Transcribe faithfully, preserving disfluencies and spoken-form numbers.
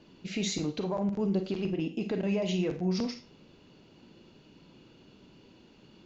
difícil trobar un punt d'equilibri i que no hi hagi abusos.